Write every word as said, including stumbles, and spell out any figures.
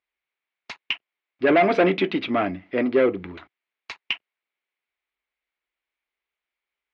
Jalang'o sani tiyo tich mane? En jaod bura.